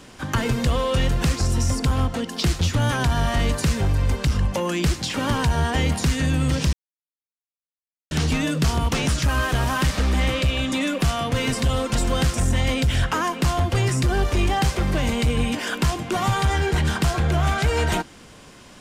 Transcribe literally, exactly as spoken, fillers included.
I know it hurts to smile, but you try to. Oh, you try to. You always try to hide the pain. You always know just what to say. I always look the other way. I'm blind, I'm blind.